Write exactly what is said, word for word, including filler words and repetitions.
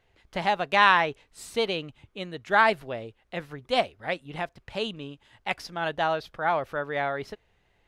to have a guy sitting in the driveway every day, right? You'd have to pay me X amount of dollars per hour for every hour he sits.